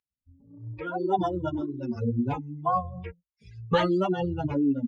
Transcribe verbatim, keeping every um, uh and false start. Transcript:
Malla malla malla malla ma. Malla malla malla